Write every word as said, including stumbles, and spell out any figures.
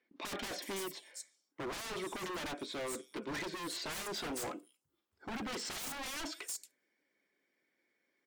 podcast feeds, but while I was recording that episode, the Blazers signed someone. Who did they sign, you ask?